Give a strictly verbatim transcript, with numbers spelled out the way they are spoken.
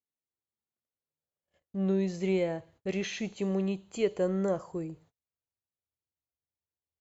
Ну и зря решить иммунитета нахуй